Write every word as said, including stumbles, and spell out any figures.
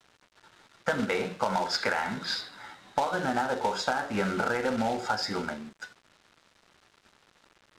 També, com els crancs, poden anar de costat i enrere molt fàcilment.